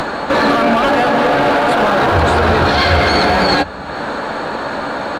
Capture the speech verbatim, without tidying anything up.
Kurang banget ya.